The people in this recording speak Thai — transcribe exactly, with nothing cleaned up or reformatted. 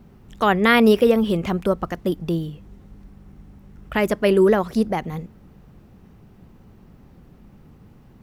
ก่อนหน้านี้ก็ยังเห็นทำตัวปกติดีใครจะไปรู้เราคิดแบบนั้น